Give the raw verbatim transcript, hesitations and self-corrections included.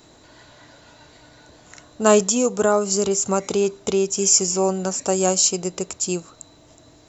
найди в браузере смотреть третий сезон настоящий детектив